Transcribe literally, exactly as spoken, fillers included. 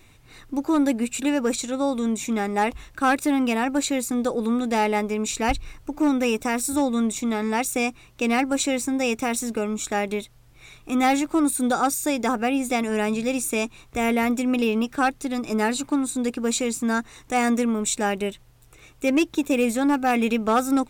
Bu konuda güçlü ve başarılı olduğunu düşünenler Carter'ın genel başarısını da olumlu değerlendirmişler, bu konuda yetersiz olduğunu düşünenlerse genel başarısını da yetersiz görmüşlerdir. Enerji konusunda az sayıda haber izleyen öğrenciler ise değerlendirmelerini Carter'ın enerji konusundaki başarısına dayandırmamışlardır. Demek ki televizyon haberleri bazı noktalarda